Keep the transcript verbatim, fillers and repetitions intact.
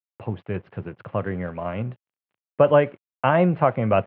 post-its because it's cluttering your mind. But like I'm talking about